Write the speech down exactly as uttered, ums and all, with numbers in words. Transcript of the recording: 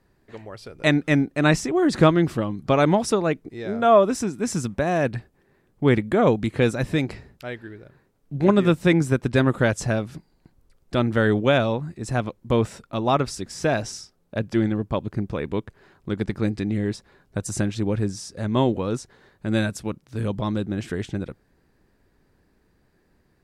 More so and and and I see where he's coming from, but I'm also like, yeah. no, this is this is a bad way to go, because I think I agree with that. One of the things that the Democrats have done very well is have both a lot of success at doing the Republican playbook. Look at the Clinton years; that's essentially what his M O was, and then that's what the Obama administration ended up